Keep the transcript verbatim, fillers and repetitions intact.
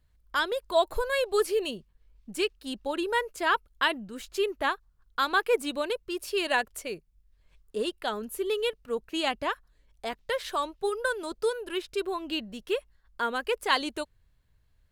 আমি কখনোই বুঝিনি যে কি পরিমাণ চাপ আর দুশ্চিন্তা আমাকে জীবনে পিছিয়ে রাখছে। এই কাউন্সেলিংয়ের প্রক্রিয়াটা একটা সম্পূর্ণ নতুন দৃষ্টিভঙ্গির দিকে আমাকে চালিত।